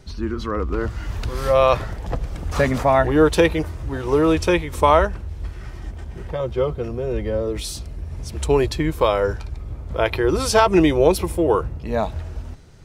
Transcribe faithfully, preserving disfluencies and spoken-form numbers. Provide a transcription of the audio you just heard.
This dude is right up there. We're uh, taking fire. We are taking, we're literally taking fire. We were kind of joking a minute ago. There's some twenty-two fire back here. This has happened to me once before. Yeah.